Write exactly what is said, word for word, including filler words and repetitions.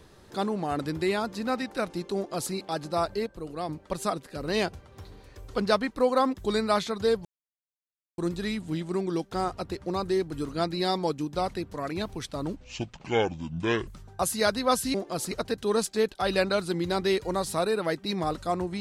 ਨੂੰ ਮਾਣ ਦਿੰਦੇ ਹਾਂ, ਜਿਨ੍ਹਾਂ ਦੀ ਧਰਤੀ ਤੋਂ ਅਸੀਂ ਅੱਜ ਦਾ ਇਹ ਪ੍ਰੋਗਰਾਮ ਪ੍ਰਸਾਰਿਤ ਕਰ ਰਹੇ ਹਾਂ। ਪੰਜਾਬੀ ਪ੍ਰੋਗਰਾਮ ਕੁਲੀਨ ਰਾਸ਼ਟਰ ਦੇ ਵਰੁੰਜਰੀ ਵੀਵਰੁੰਗ ਲੋਕਾਂ ਅਤੇ ਉਹਨਾਂ ਦੇ ਬਜ਼ੁਰਗਾਂ ਦੀਆਂ ਮੌਜੂਦਾ ਤੇ ਪੁਰਾਣੀਆਂ ਪੁਸ਼ਤਾਂ ਨੂੰ ਸਤਿਕਾਰ ਦਿੰਦਾ ਹੈ। ਅਸੀਂ ਆਦੀਵਾਸੀ ਅਸੀਂ ਅਤੇ ਟੋਰਸ ਸਟੇਟ ਆਈਲੈਂਡਰ ਜ਼ਮੀਨਾਂ ਦੇ ਉਹਨਾਂ ਸਾਰੇ ਰਵਾਇਤੀ ਮਾਲਕਾਂ ਨੂੰ ਵੀ